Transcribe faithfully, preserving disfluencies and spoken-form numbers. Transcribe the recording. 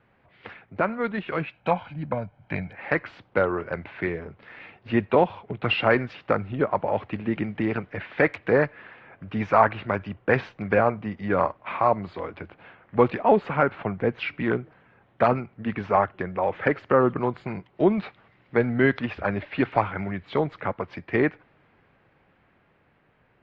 Dann würde ich euch doch lieber den Hex Barrel empfehlen. Jedoch unterscheiden sich dann hier aber auch die legendären Effekte, die, sage ich mal, die besten wären, die ihr haben solltet. Wollt ihr außerhalb von Wets spielen, dann, wie gesagt, den Lauf Hex Barrel benutzen und, wenn möglichst, eine vierfache Munitionskapazität.